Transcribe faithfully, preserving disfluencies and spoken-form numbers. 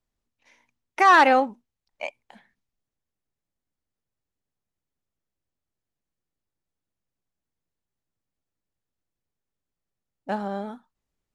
Cara, eu, aham.